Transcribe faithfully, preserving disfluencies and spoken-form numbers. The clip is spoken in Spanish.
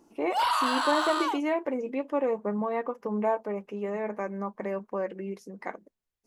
Que sí puede ser difícil al principio, pero después me voy a acostumbrar, pero es que yo de verdad no creo poder vivir sin carne.